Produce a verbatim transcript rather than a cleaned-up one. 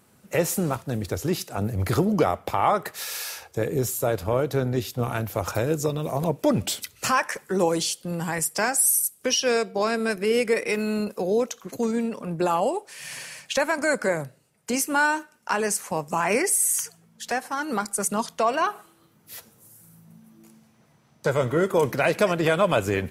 Essen macht nämlich das Licht an im Grugapark. Der ist seit heute nicht nur einfach hell, sondern auch noch bunt. Parkleuchten heißt das. Büsche, Bäume, Wege in Rot, Grün und Blau. Stefan Göke, diesmal alles vor Weiß. Stefan, macht's das noch doller? Stefan Göke, und gleich kann man dich ja noch mal sehen.